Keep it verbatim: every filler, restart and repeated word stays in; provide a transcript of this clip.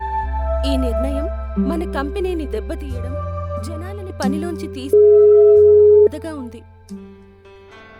ఈ నిర్ణయం మన కంపెనీని దెబ్బతీయడం, జనాలని పనిలోంచి తీసి బాధగా ఉంది.